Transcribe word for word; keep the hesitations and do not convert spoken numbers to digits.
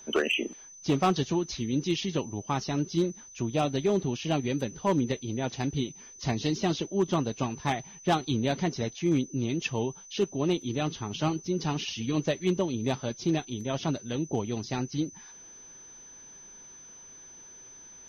遵循。检方指出，起云剂是一种乳化香精，主要的用途是让原本透明的饮料产品产生像是雾状的状态，让饮料看起来均匀粘稠，是国内饮料厂商经常使用在运动饮料和清凉饮料上的冷果用香精。